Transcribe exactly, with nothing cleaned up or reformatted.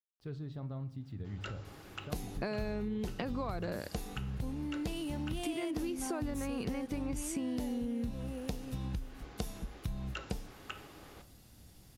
这是相当积极的预测。Um, agora, tirando isso, olha, nem, nem tenho assim...